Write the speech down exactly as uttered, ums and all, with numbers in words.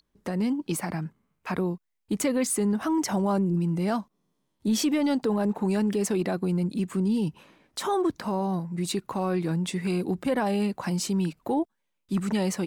있다는 이 사람, 바로 이 책을 쓴 황정원님인데요. 이십여 년 동안 공연계에서 일하고 있는 이분이 처음부터 뮤지컬, 연주회, 오페라에 관심이 있고 이 분야에서